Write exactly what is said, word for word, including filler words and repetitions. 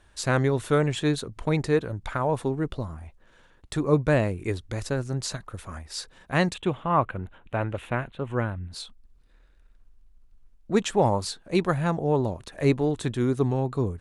Samuel furnishes a pointed and powerful reply. To obey is better than sacrifice, and to hearken than the fat of rams. Which was, Abraham or Lot, able to do the more good?